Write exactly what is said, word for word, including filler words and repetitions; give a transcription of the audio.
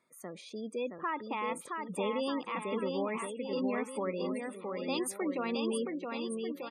So she did so podcast, she did podcast dating after divorce in your forties. Thanks for joining me. For joining me.